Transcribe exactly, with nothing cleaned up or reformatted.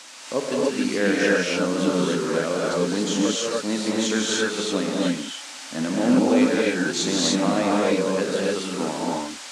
Up into the air shows a red cloud as the wind sweeps slanting surface of the plains, and a moment later, the sailing high overhead as long.